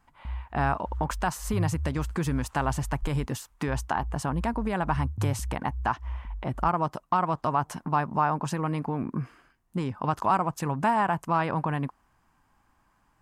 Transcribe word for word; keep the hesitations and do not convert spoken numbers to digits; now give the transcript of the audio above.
Onko tässä siinä sitten just kysymys tällaisesta kehitystyöstä, että se on ikään kuin vielä vähän kesken, että, että arvot, arvot ovat vai, vai onko silloin niin kuin, niin, ovatko arvot silloin väärät vai onko ne niin kuin